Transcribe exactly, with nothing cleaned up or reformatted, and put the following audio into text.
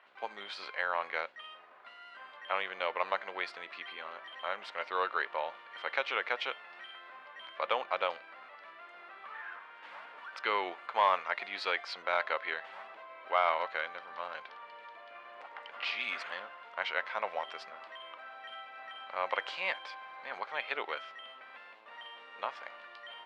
What moves does Aeron get? I don't even know, but I'm not going to waste any P P on it. I'm just going to throw a Great Ball. If I catch it, I catch it. If I don't, I don't. Let's go. Come on, I could use like some backup here. Wow, okay, never mind. Jeez, man. Actually, I kind of want this now. Uh, but I can't. Man, what can I hit it with? Nothing.